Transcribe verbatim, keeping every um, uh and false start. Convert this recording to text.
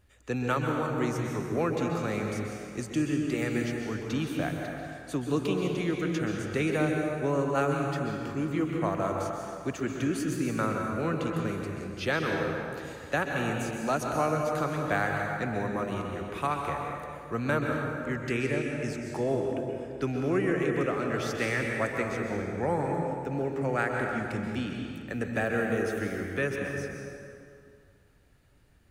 The number one reason for warranty claims is due to damage or defect, so looking into your returns data will allow you to improve your products, which reduces the amount of warranty claims in general. That means less products coming back and more money in your pocket. Remember, your data is gold. The more you're able to understand why things are going wrong, the more proactive you can be, and the better it is for your business.